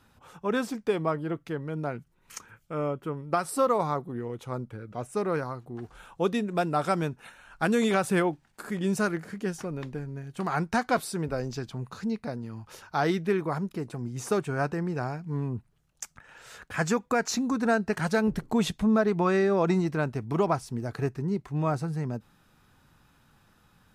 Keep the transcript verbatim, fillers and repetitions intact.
어렸을 때 막 이렇게 맨날 어, 좀 낯설어 하고요. 저한테 낯설어 하고 어디만 나가면 안녕히 가세요. 그 인사를 크게 했었는데 네, 좀 안타깝습니다. 이제 좀 크니까요. 아이들과 함께 좀 있어줘야 됩니다. 음. 가족과 친구들한테 가장 듣고 싶은 말이 뭐예요? 어린이들한테 물어봤습니다. 그랬더니 부모와 선생님한테